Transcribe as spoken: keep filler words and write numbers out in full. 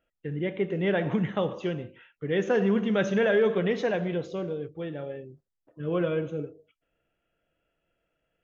Tendría que tener algunas opciones. Pero esa de última, si no la veo con ella, la miro solo después, la, la vuelvo a ver solo.